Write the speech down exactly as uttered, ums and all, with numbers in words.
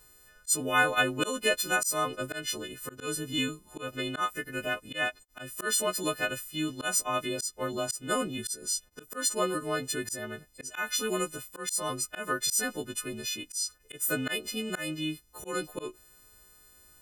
So while I will get to that song eventually, for those of you who have may not figured it out yet, I first want to look at a few less obvious or less known uses. The first one we're going to examine is actually one of the first songs ever to sample Between the Sheets. It's the nineteen ninety quote-unquote